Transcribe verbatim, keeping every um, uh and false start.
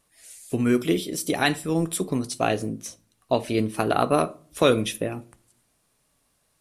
Womöglich ist die Einführung zukunftsweisend, auf jeden Fall aber folgenschwer.